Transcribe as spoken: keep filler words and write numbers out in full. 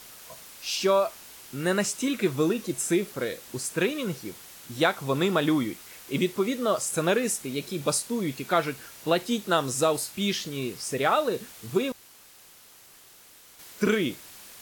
що не настільки великі цифри у стримінгів, як вони малюють. І, відповідно, сценаристи, які бастують і кажуть, платіть нам за успішні серіали, ви три.